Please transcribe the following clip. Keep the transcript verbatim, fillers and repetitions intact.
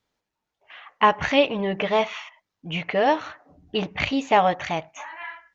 Après une greffe du cœur, il prit sa retraite.